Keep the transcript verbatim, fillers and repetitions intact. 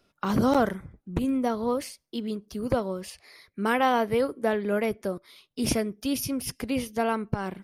Ador! vint d'agost i vint-i-u d'agost, Mare de Déu del Loreto i Santíssims Crists de l'Empar.